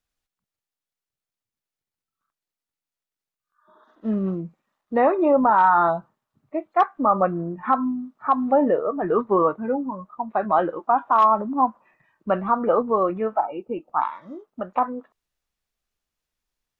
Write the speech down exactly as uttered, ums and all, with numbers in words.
Ừm, nếu như mà cái cách mà mình hâm hâm với lửa mà lửa vừa thôi đúng không? Không phải mở lửa quá to đúng không? Mình hâm lửa vừa như vậy thì khoảng mình canh